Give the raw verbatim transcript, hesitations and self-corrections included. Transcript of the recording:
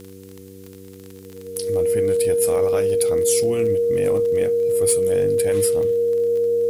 Man findet hier zahlreiche Tanzschulen mit mehr und mehr professionellen Tänzern.